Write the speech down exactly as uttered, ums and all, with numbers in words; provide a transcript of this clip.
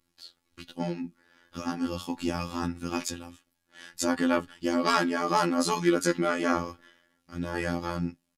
פתאום ראה מרחוק יערן ורץ אליו. צעק אליו, יערן, יערן, עזור לי לצאת מהיער. ענה יערן,